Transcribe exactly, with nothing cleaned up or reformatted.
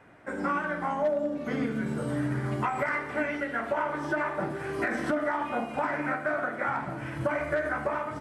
Started my own business. A guy came in the barbershop and took out the fight another guy right there in the barbershop.